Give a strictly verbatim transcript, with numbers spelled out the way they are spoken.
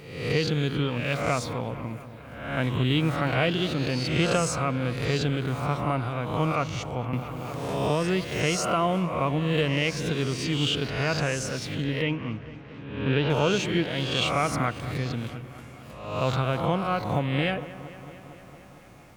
Kältemittel und F-Gas-Verordnung. Meine Kollegen Frank Heidrich und Dennis Peters haben mit Kältemittelfachmann Harald Konrad gesprochen. Vorsicht, face down, warum der nächste Reduzierungsschritt härter ist, als viele denken. Und welche Rolle spielt eigentlich der Schwarzmarkt für Kältemittel? Laut Harald Konrad kommen mehr